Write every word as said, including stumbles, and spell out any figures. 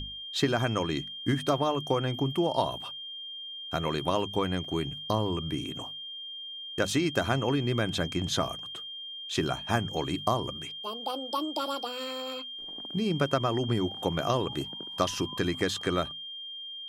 sillä hän oli yhtä valkoinen kuin tuo Aava. Hän oli valkoinen kuin albiino. Ja siitä hän oli nimensäkin saanut, sillä hän oli Albi. Niinpä tämä lumiukkomme Albi tassutteli keskellä